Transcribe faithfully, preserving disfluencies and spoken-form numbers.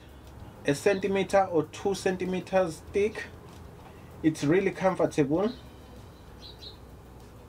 a centimeter or two centimeters thick. It's really comfortable.